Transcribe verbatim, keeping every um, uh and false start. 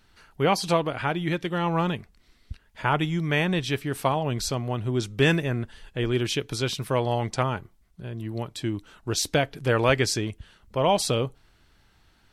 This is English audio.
We also talked about how do you hit the ground running? How do you manage if you're following someone who has been in a leadership position for a long time and you want to respect their legacy, but also